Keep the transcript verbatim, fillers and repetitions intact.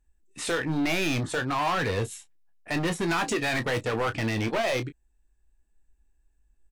certain names, certain artists, and this is not to denigrate their work in any way,